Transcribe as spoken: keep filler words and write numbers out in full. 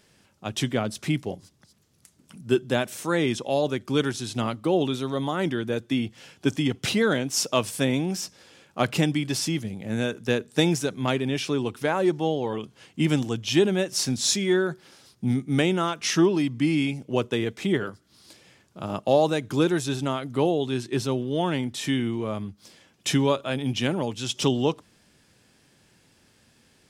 uh, to God's people. That, that phrase, all that glitters is not gold, is a reminder that the, that the appearance of things uh, can be deceiving, and that, that things that might initially look valuable or even legitimate, sincere, m- may not truly be what they appear. Uh, all that glitters is not gold is, is a warning to, um, to uh, in general, just to look